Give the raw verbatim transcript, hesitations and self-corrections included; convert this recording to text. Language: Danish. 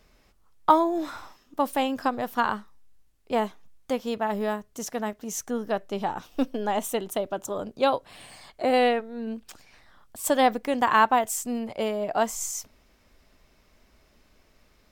Og hvor fanden kom jeg fra? Ja, det kan I bare høre. Det skal nok blive skide godt det her, når jeg selv taber tråden. Jo, øhm, så da jeg begyndte at arbejde sådan, øh, også